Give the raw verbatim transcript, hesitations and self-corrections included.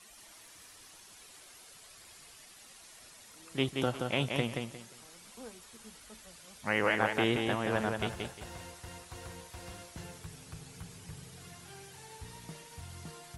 Listo, Einstein. Muy buena pista, muy buena pista.